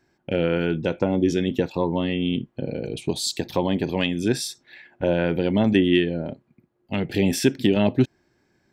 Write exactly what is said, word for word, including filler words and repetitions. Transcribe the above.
euh, datant des années quatre-vingt, euh, soit quatre-vingt quatre-vingt-dix. Euh, vraiment des, euh, un principe qui est vraiment plus